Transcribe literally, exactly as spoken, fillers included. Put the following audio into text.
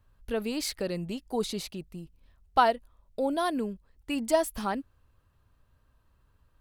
ਪ੍ਰਵੇਸ਼ ਕਰਨ ਦੀ ਕੋਸ਼ਿਸ਼ ਕੀਤੀ, ਪਰ ਉਹਨਾਂ ਨੂੰ ਤੀਜਾ ਸਥਾਨ